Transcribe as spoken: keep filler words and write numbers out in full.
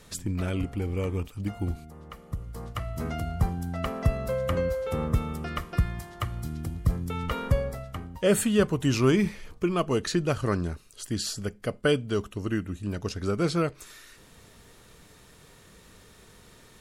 στην άλλη πλευρά του Ατλαντικού. Έφυγε από τη ζωή πριν από εξήντα χρόνια, στις δεκαπέντε Οκτωβρίου του χίλια εννιακόσια εξήντα τέσσερα,